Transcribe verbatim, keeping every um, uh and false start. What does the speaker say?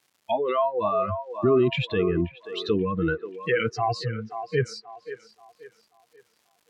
all in all, uh, really interesting and still loving it. Yeah, it's awesome. It's, it's, it's